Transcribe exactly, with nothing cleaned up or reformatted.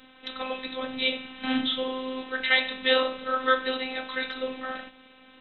It's called Bitcoin Game. So we're trying to build, we're, we're building a curriculum where